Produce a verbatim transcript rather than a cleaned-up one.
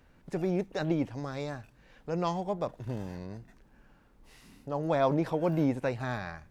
จะไปยึดอดีตทำไมอ่ะแล้วน้องเขาก็แบบน้องแววนี่เขาก็ดีจะตายห่า